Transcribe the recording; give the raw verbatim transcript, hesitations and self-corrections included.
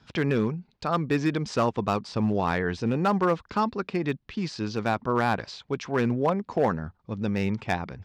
Afternoon, Tom busied himself about some wires and a number of complicated pieces of apparatus which were in one corner of the main cabin.